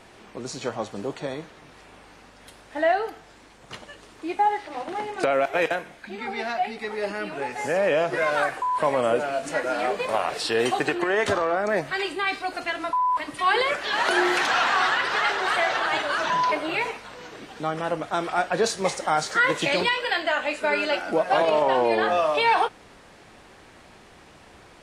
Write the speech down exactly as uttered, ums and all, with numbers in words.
Well, this is your husband, okay? Hello? You better come over. Is that right? Yeah. Can you give me a hand, can you give me a hand, please? Yeah, yeah. yeah. Come on out. Uh, take that out. Ah, gee. Did you break it or anything? And he's now broke a bit of my f***ing toilet. Can here? No, madam, um, I, I just must ask I'm that you don't... I'm going in that house where you like... Well, oh. Here,